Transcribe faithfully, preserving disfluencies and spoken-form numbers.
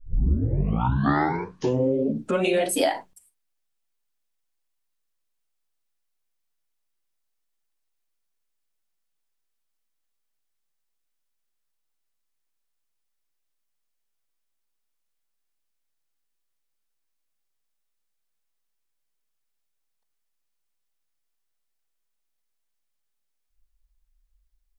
Tu universidad.